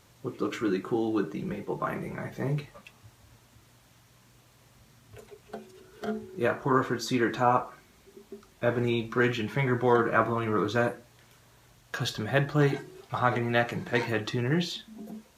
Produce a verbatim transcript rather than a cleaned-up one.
which looks really cool with the maple binding, I think. Yeah, Porterford cedar top, ebony bridge and fingerboard, abalone rosette, custom head plate, mahogany neck and peg head tuners,